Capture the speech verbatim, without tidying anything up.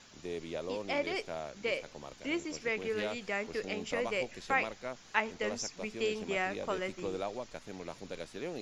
de Villalón y de esta, de esta comarca. This is regularly done pues, to ensure that five items retain their quality. Del agua que hacemos la Junta de Castilla y León